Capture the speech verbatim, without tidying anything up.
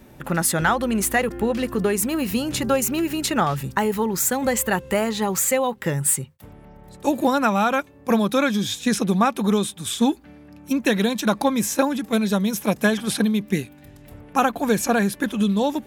Marco Nacional do Ministério Público dois mil e vinte a dois mil e vinte e nove. A evolução da estratégia ao seu alcance. Estou com Ana Lara, promotora de Justiça do Mato Grosso do Sul, integrante da Comissão de Planejamento Estratégico do C N M P, para conversar a respeito do novo